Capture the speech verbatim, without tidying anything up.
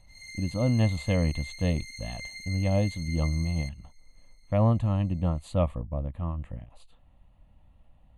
It is unnecessary to state that, in the eyes of the young man, Valentine did not suffer by the contrast.